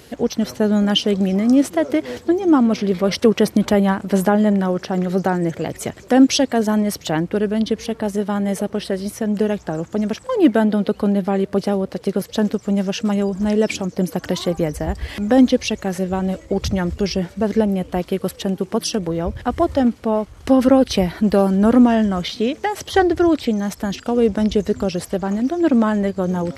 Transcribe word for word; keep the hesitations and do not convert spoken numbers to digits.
Uczniów z terenu naszej gminy niestety no nie ma możliwości uczestniczenia w zdalnym nauczaniu, w zdalnych lekcjach. Ten przekazany sprzęt, który będzie przekazywany za pośrednictwem dyrektorów, ponieważ oni będą dokonywali podziału takiego sprzętu, ponieważ mają najlepszą w tym zakresie wiedzę, będzie przekazywany uczniom, którzy bezwzględnie takiego sprzętu potrzebują, a potem po powrocie do normalności ten sprzęt wróci na stan szkoły i będzie wykorzystywany do normalnego nauczania.